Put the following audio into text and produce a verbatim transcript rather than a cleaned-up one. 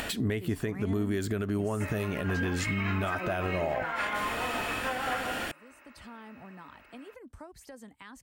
make you think the movie is going to be one thing, and it is not that at all. Is this the time or not? And even Probst doesn't ask